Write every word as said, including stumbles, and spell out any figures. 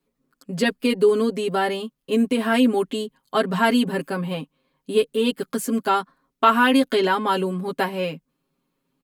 जबकि दोनों दीवारें इंतहाई मोटी और भारी भरकम हैं। ये एक किस्म का पहाड़ी किला मालूम होता है।